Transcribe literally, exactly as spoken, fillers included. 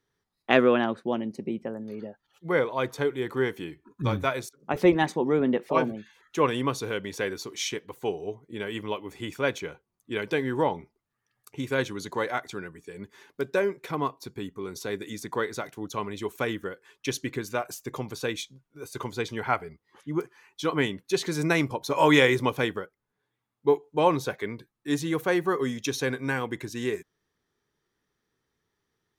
everyone else wanting to be Dylan Reader. Well, I totally agree with you. Like that is, I think that's what ruined it for I've, me. Johnny, you must have heard me say this sort of shit before. You know, even like with Heath Ledger. You know, don't get me wrong. Heath Ledger was a great actor and everything, but don't come up to people and say that he's the greatest actor of all time and he's your favourite just because that's the conversation. That's the conversation you're having. You, do you know what I mean? Just because his name pops up, oh yeah, he's my favourite. Well, well, hold on a second. Is he your favourite, or are you just saying it now because he is?